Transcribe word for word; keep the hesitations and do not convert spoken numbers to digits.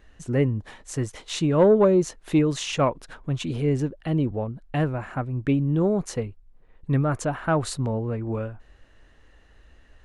Lynn says she always feels shocked when she hears of anyone ever having been naughty, no matter how small they were.